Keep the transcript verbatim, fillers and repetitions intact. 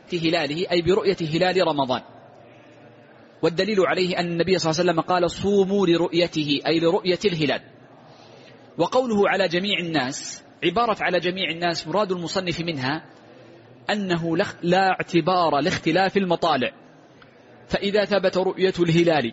هلاله أي برؤية هلال رمضان. والدليل عليه أن النبي صلى الله عليه وسلم قال صوموا لرؤيته أي لرؤية الهلال. وقوله على جميع الناس عبارة على جميع الناس مراد المصنف منها أنه لا اعتبار لاختلاف المطالع، فإذا ثبت رؤية الهلال